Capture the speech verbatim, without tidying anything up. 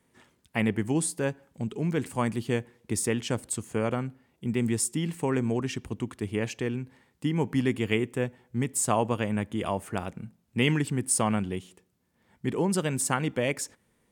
eine bewusste und umweltfreundliche Gesellschaft zu fördern, indem wir stilvolle modische Produkte herstellen, die mobile Geräte mit sauberer Energie aufladen, nämlich mit Sonnenlicht. Mit unseren Sunny Bags